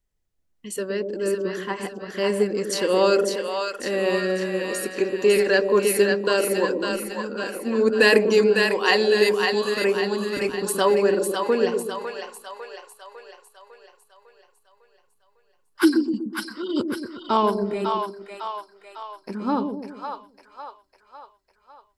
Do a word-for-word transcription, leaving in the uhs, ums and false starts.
حسابات، إدارة مخا- مخازن، اتش ار، سكرتيرة، كول سنتر، م- مترجم، مؤلف، مخرج، منتج، مصور، كل حاجة. اه بجد ارهاق.